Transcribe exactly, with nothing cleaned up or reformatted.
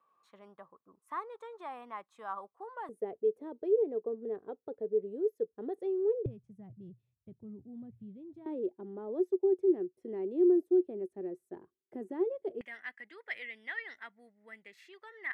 ashirin da hudu. Sani Danja yana cewa hukumar zaɓe ta bayyana gwamna Abba Kabir Yusuf a matsayin wanda ya ci zaɓe da ƙuri'u mafi rinjaye, amma wasu kotunan suna neman soke nasararsa. Kazalika idan aka duba irin nauyin abubuwan da shi gwamna